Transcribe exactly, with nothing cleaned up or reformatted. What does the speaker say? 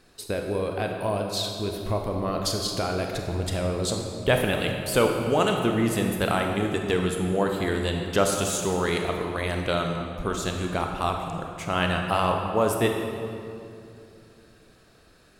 that were at odds with proper Marxist dialectical materialism? Definitely. So one of the reasons that I knew that there was more here than just a story of a random person who got popular in China uh, was that